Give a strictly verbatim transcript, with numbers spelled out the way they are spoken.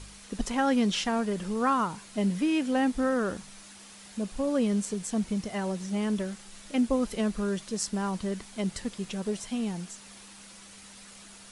The battalion shouted, "Hurrah!" and "Vive l'Empereur!" Napoleon said something to Alexander, and both emperors dismounted and took each other's hands.